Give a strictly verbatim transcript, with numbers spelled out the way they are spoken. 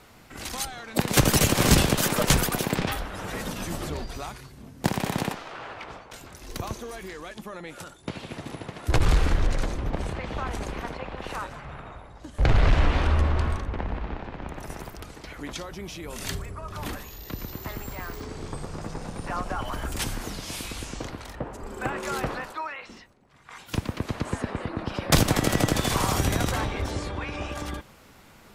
Fired an Shoots old clock. Hostile right here, right in front of me. They spotted me. I'm taking a shot. Recharging shield. We've got company. Enemy down. Down that one. Bad guys, let's do this.